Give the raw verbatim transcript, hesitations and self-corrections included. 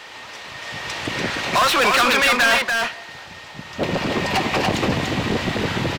Oswin, come to me, man.